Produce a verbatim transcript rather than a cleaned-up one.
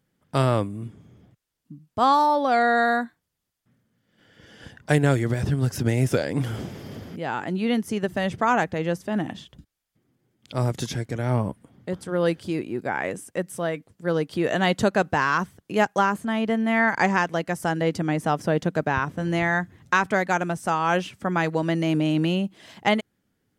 Um, Baller. I know, your bathroom looks amazing. Yeah, and you didn't see the finished product I just finished. I'll have to check it out. It's really cute, you guys. It's like really cute. And I took a bath yet last night in there. I had like a Sunday to myself, so I took a bath in there after I got a massage from my woman named Amy. And